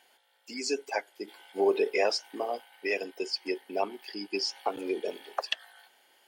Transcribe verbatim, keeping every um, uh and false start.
Diese Taktik wurde erstmals während des Vietnamkrieges angewendet.